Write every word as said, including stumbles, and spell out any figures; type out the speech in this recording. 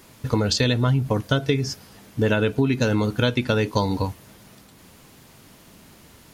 comerciales más importantes de la República Democrática del Congo.